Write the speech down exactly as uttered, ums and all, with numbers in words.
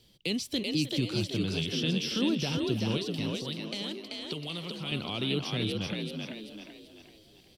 instant, instant E Q customization, customization, true adaptive, true adaptive noise cancelling, and the one-of-a-kind audio, audio transmitter. transmitter.